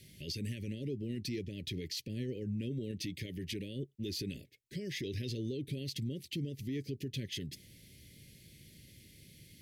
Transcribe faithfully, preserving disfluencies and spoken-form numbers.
Doesn't have an auto warranty about to expire or no warranty coverage at all? Listen up. CarShield has a low-cost month-to-month vehicle protection